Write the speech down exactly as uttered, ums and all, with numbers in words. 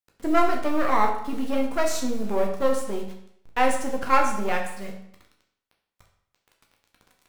The moment they were off, he began questioning the boy closely as to the cause of the accident.